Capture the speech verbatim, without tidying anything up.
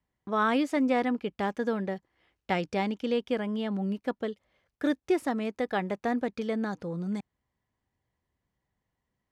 വായുസഞ്ചാരം കിട്ടാത്തതോണ്ട് ടൈറ്റാനിക്കിലേക്ക് ഇറങ്ങിയ മുങ്ങിക്കപ്പൽ കൃത്യസമയത്ത് കണ്ടെത്താൻ പറ്റില്ലെന്നാ തോന്നുന്നേ.